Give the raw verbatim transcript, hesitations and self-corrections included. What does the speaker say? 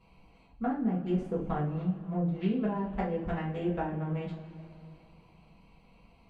من مگی سوپانی، مجری و تهیه کننده برنامه